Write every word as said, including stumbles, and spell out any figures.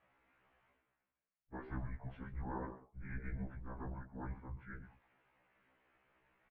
Basemiko soinua ni egingo finalaurrekoa izan zen.